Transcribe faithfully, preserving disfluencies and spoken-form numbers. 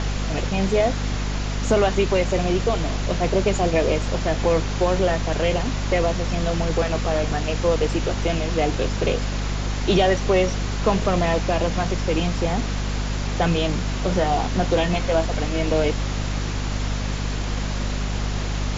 emergencias, solo así puedes ser médico, no. O sea, creo que es al revés. O sea, por, por la carrera te vas haciendo muy bueno para el manejo de situaciones de alto estrés. Y ya después, conforme agarras más experiencia, también, o sea, naturalmente vas aprendiendo